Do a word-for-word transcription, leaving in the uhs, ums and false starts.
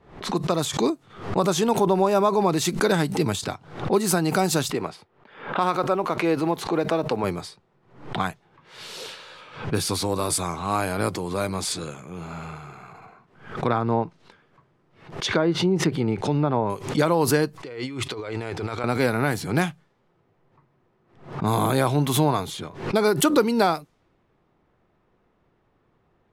作ったらしく、私の子供や孫までしっかり入っていました。おじさんに感謝しています。母方の家系図も作れたらと思います。はい、ベストソーダーさん、はい、ありがとうございます。うん、これあの近い親戚にこんなのやろうぜっていう人がいないとなかなかやらないですよね。ああ、いやほんとそうなんですよ。なんかちょっとみんな